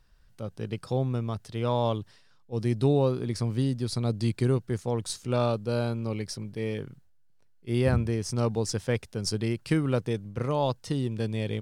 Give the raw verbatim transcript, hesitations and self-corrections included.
att det, det kommer material och det är då liksom videosarna dyker upp i folks flöden och liksom det igen det är snöbollseffekten, så det är kul att det är ett bra team där nere